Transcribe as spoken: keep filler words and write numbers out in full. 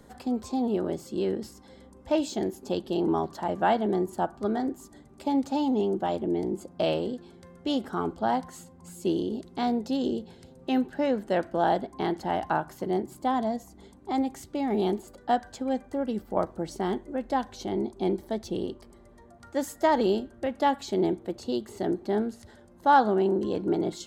continuous use. Patients taking multivitamin supplements containing vitamins A, B complex, C, and D improved their blood antioxidant status and experienced up to a thirty-four percent reduction in fatigue. The study, Reduction in Fatigue Symptoms Following the Administration